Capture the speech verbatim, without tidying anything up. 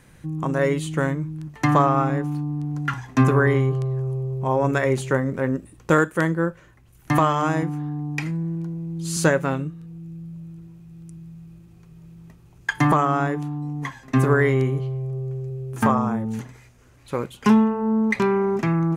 on the A string, five, three, all on the A string, then third finger, five, seven, five, three, five. So it's